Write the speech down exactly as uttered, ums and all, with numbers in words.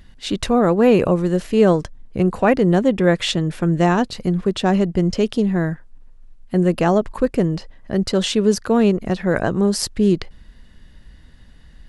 She tore away over the field, in quite another direction from that in which I had been taking her, and the gallop quickened until she was going at her utmost speed.